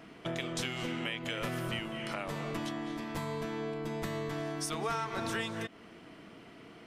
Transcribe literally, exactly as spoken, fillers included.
looking to make a few pounds. So I'm a drink.